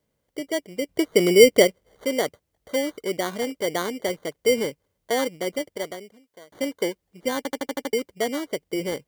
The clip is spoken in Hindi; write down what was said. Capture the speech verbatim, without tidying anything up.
टिकट वित्त सिमुलेटर सुलभ ठोस उदाहरण प्रदान कर सकते हैं और बजट प्रबंधन कौशल को ज्यादा बना सकते हैं।